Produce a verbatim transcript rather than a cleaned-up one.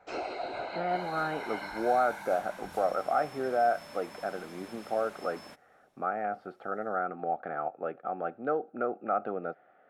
And like, like, what the hell, bro, if I hear that, like, at an amusement park, like, my ass is turning around and walking out. Like, I'm like, nope, nope, not doing this.